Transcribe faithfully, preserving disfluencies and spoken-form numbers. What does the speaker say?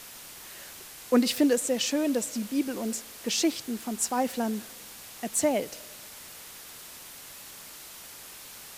Und ich finde es sehr schön, dass die Bibel uns Geschichten von Zweiflern erzählt.